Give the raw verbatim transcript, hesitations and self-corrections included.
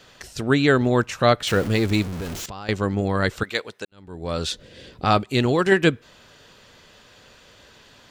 three or more trucks, or it may have even been five or more. I forget what the number was. Um, in order to